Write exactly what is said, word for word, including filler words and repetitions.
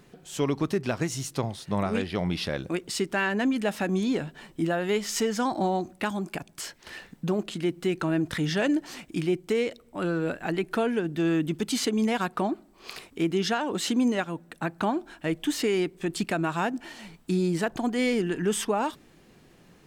Sur le côté de la résistance dans la oui. région, Michel. Oui, c'est un ami de la famille. Il avait seize ans en quarante-quatre. Donc, il était quand même très jeune. Il était euh, à l'école de, du petit séminaire à Caen. Et déjà, au séminaire à Caen, avec tous ses petits camarades, ils attendaient le, le soir